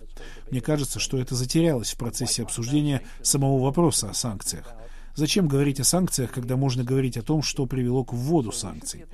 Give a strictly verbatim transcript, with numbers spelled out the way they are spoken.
Мне кажется, что это затерялось в процессе обсуждения самого вопроса о санкциях. Зачем говорить о санкциях, когда можно говорить о том, что привело к вводу санкций?